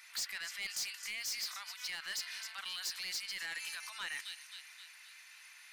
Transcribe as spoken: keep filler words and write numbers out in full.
que defensin tesis rebutjades per l'Església jeràrquica, com ara